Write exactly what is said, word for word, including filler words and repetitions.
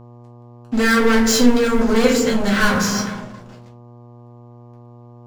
There were two new lives in the house.